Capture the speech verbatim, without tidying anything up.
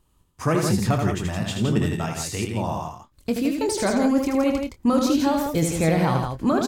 Price and coverage match limited by state law. If you've been struggling with your weight, Mochi Health is here to help. Mochi